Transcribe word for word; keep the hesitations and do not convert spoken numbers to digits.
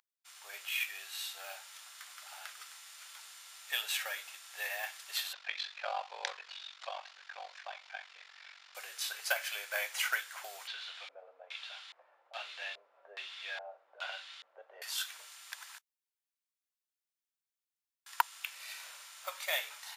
which is uh, uh, illustrated there. This is a piece of cardboard, it's part of the cornflake packet, but it's it's actually about three quarters of a millimetre, and then the uh, uh, the disc. Okay,